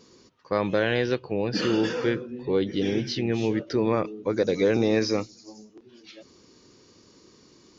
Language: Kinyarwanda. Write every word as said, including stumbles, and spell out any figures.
Kwambara neza ku munsi w'ubukwe ku bageni ni kimwe mu bituma bagaragara neza.